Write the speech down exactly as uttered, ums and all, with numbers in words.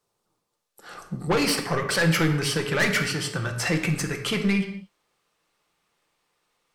Waste products entering the circulatory system are taken to the kidney,